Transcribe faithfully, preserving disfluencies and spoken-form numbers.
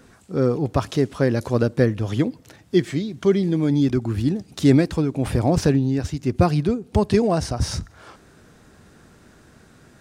euh, au parquet près la cour d'appel de Riom. Et puis Pauline Lemonnier de Gouville, qui est maître de conférence à l'université Paris deux, Panthéon-Assas.